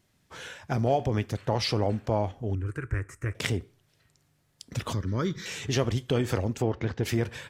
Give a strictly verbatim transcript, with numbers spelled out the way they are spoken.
Am Abend mit der Taschenlampe unter der Bettdecke. Der Karl May ist aber heute auch verantwortlich dafür,